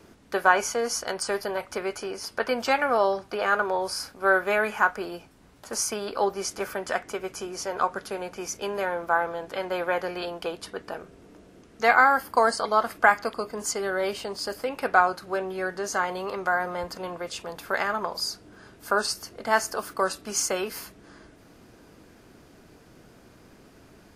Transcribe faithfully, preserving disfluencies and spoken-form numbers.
devices and certain activities, but in general the animals were very happy to see all these different activities and opportunities in their environment, and they readily engage with them. There are, of course, a lot of practical considerations to think about when you're designing environmental enrichment for animals. First, it has to, of course, be safe.